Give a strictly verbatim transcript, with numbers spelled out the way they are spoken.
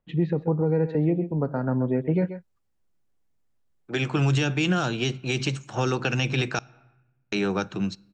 कुछ भी सपोर्ट वगैरह चाहिए तो तुम बताना मुझे, ठीक है। बिल्कुल, मुझे अभी ना ये ये चीज फॉलो करने के लिए कहा ही होगा तुमसे।